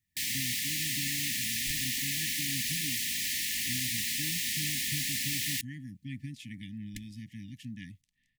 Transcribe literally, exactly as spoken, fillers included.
Big pinch should have gotten one of those after election day.